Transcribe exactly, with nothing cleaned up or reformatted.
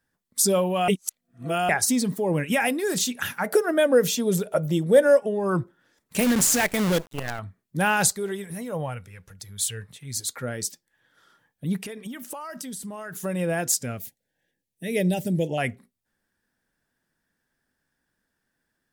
So, uh, uh, yeah, season four winner. Yeah, I knew that she, I couldn't remember if she was the winner or came in second, but yeah. Nah, Scooter, you, you don't want to be a producer. Jesus Christ. Are you kidding me? You're far too smart for any of that stuff. They get nothing but like